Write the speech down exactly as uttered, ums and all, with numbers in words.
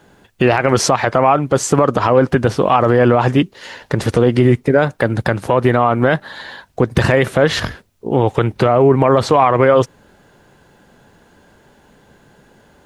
هي حاجة مش صح طبعا، بس برضه حاولت إني أسوق عربية لوحدي. كنت في طريق جديد كده، كان كان فاضي نوعا ما. كنت خايف فشخ، وكنت أول مرة أسوق عربية.